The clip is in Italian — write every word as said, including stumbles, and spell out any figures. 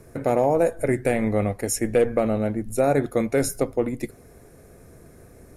Le parole ritengono che si debbano analizzare il contesto politico